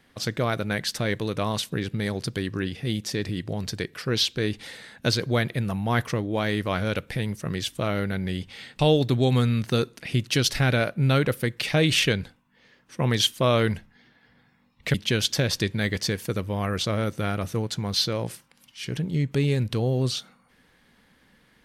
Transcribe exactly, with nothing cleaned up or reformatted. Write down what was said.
A guy at the next table had asked for his meal to be reheated. He wanted it crispy. As it went in the microwave, I heard a ping from his phone, and he told the woman that he'd just had a notification from his phone. He just tested negative for the virus. I heard that. I thought to myself, shouldn't you be indoors?